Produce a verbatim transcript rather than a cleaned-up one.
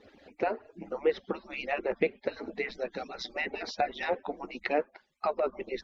només produiran efecte des que l'esmena s'haja comunicat a l'Administració.